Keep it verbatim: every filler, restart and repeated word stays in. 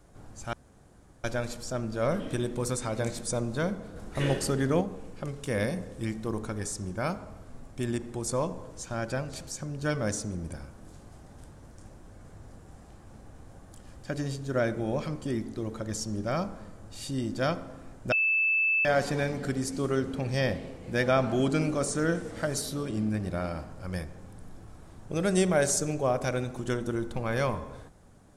사 장 십삼 절, 빌립보서 사 장 십삼 절 한 목소리로 함께 읽도록 하겠습니다. 빌립보서 사 장 십삼 절 말씀입니다. 찾으신 줄 알고 함께 읽도록 하겠습니다. 시작. 나의 하시는 그리스도를 통해 내가 모든 것을 할 수 있느니라. 아멘. 오늘은 이 말씀과 다른 구절들을 통하여